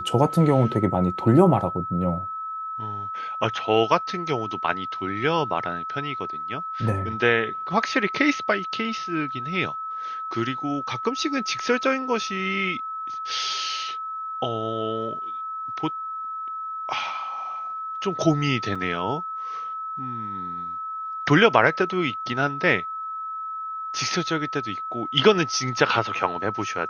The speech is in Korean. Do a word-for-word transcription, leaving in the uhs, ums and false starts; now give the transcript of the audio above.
저 같은 경우는 되게 많이 돌려 말하거든요. 어, 아, 저 같은 경우도 많이 돌려 말하는 편이거든요. 네. 근데 확실히 케이스 바이 케이스긴 해요. 그리고 가끔씩은 직설적인 것이, 어, 보, 아, 좀 고민이 되네요. 음, 돌려 말할 때도 있긴 한데, 직설적일 때도 있고, 이거는 진짜 가서 경험해 보셔야